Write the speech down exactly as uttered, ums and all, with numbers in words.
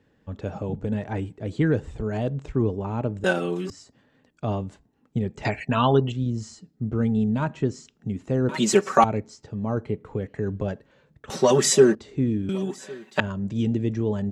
to hope. And I, I, I hear a thread through a lot of those of, you know, technologies bringing not just new therapies or products to market quicker, but closer to um, the individual and